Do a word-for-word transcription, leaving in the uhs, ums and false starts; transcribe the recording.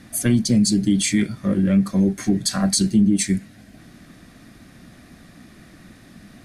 非建制地区和人口普查指定地区。